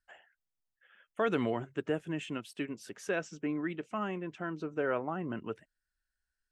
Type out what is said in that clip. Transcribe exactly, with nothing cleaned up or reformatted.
Furthermore, the definition of student success is being redefined in terms of their alignment with